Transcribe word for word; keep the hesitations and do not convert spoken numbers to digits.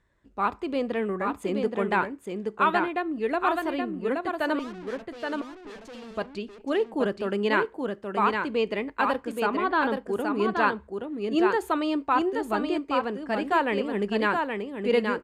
பார்த்திபேந்திரனுடன் சேர்ந்து கொண்டான். அவனிடம் இளவரசரின் முரட்டுத்தனம் பற்றி குறை கூறத் தொடங்கினான். பார்த்திபேந்திரன் அதற்கு சமாதானம் கூற முயன்றான். இந்த சமயம் பார்த்து வந்தியத்தேவன் கரிகாலனை அணுகினான். பிறகு